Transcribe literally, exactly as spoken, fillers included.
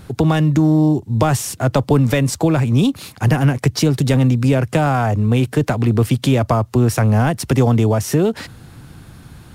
pemandu bas ataupun van sekolah ini, anak-anak kecil tu jangan dibiarkan. Mereka tak boleh berfikir apa-apa sangat seperti orang dewasa.